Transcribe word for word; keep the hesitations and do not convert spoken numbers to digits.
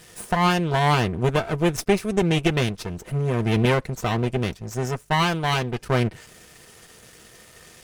fine line, with, a, with especially with the mega mansions, and you know, the American-style mega mansions, there's a fine line between